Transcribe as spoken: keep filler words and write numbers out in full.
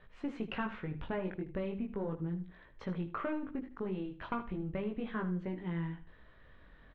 Sissy Caffrey played with baby Boardman till he crowed with glee, clapping baby hands in air.